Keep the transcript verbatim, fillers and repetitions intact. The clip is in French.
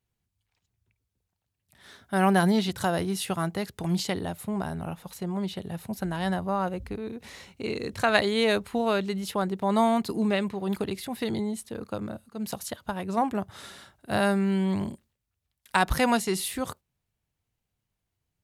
Heu, l'an dernier, j'ai travaillé sur un texte pour Michel Lafon. Bah, alors forcément, Michel Lafon, ça n'a rien à voir avec, heu et travailler, heu, pour, heu, de l'édition indépendante ou même pour une collection féministe, heu, comme, heu, comme Sorcières, par exemple. Hem, après, moi, c'est sûr